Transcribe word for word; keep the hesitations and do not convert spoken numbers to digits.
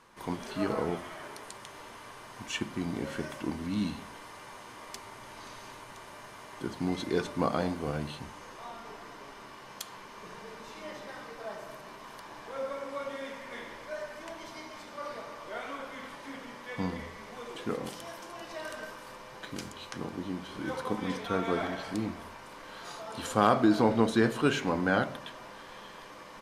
Kommt hier auch ein Chipping-Effekt und wie? Das muss erstmal einweichen. Hm. Tja. Okay, ich glaube, jetzt konnte man es teilweise nicht sehen. Die Farbe ist auch noch sehr frisch, man merkt,